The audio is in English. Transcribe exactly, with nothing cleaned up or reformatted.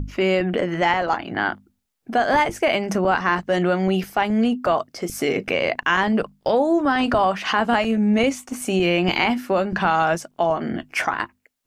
confirmed their lineup. But let's get into what happened when we finally got to circuit, and oh my gosh, have I missed seeing F one cars on track.